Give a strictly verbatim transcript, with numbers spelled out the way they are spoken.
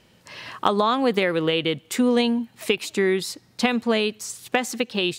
along with their related tooling, fixtures, templates, specifications,